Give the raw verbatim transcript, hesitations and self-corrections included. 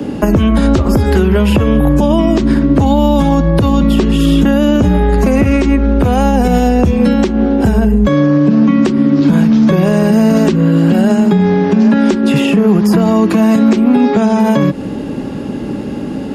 放肆的让生活不都只是黑白。其实我早该明白。